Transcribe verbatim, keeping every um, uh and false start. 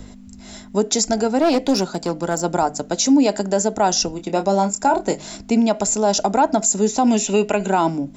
Вот, честно говоря, я тоже хотел бы разобраться, почему я, когда запрашиваю у тебя баланс карты, ты меня посылаешь обратно в свою самую свою программу.